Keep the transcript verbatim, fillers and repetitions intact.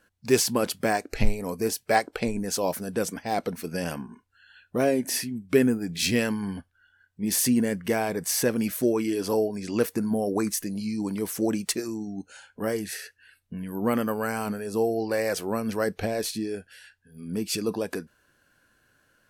this much back pain or this back pain this often. It doesn't happen for them, right? You've been in the gym and you see that guy that's seventy-four years old and he's lifting more weights than you and you're forty-two, right? And you're running around and his old ass runs right past you and makes you look like a